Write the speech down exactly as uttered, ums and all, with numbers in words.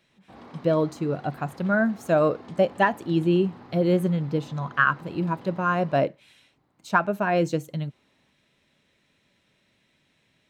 billed to a customer. So th- that's easy. It is an additional app that you have to buy, but Shopify is just an